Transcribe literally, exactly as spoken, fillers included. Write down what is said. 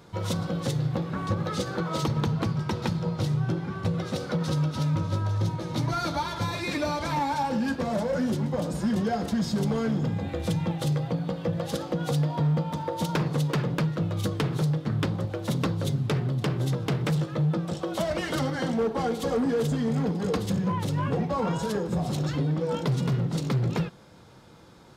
bàbá bá yí lọ bá yíbọn orí ń bọ̀ sí ìyá àfiṣe mọ́yìn. mo bá ń tọ́ orí etí inú mi ò fi mo ń bọ̀ wá sí ẹ̀fà àti ìlọ.